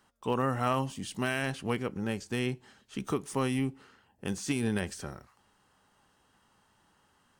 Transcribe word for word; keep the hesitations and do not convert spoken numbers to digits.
Go to her house, you smash, wake up the next day, she cook for you, and see you the next time.